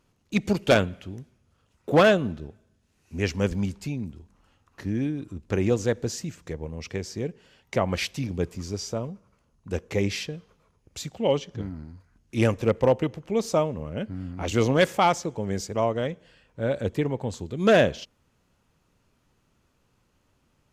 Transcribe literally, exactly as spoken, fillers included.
E, portanto, quando, mesmo admitindo que para eles é pacífico, é bom não esquecer que há uma estigmatização da queixa psicológica hum. entre a própria população, não é? Hum. Às vezes não é fácil convencer alguém a, a ter uma consulta. Mas